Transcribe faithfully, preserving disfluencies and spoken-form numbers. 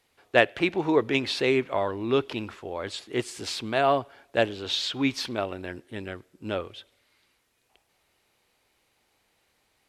that people who are being saved are looking for. It's, it's the smell that is a sweet smell in their, in their nose.